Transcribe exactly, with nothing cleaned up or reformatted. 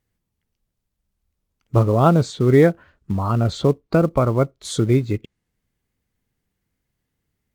भगवान सूर्य मानसोत्तर पर्वत सुधी जेटली